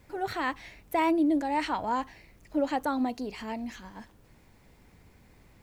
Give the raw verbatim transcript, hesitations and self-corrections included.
คุณลูกค้าแจ้งนิดนึงก็ได้ค่ะว่าคุณลูกค้าจองมากี่ท่านคะ